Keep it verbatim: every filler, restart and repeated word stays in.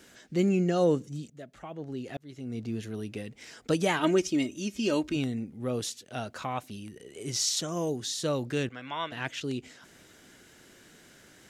then you know that probably everything they do is really good. But yeah, I'm with you, man. Ethiopian roast uh, coffee is so, so good. My mom actually,